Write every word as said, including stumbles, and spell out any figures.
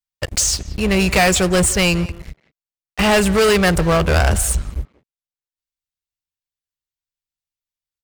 you know, you guys are listening has really meant the world to us.